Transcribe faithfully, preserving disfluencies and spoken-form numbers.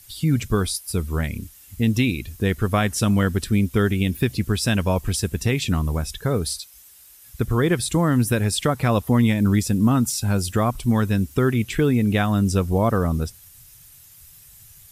huge bursts of rain. Indeed, they provide somewhere between thirty and fifty percent of all precipitation on the West Coast. The parade of storms that has struck California in recent months has dropped more than thirty trillion gallons of water on the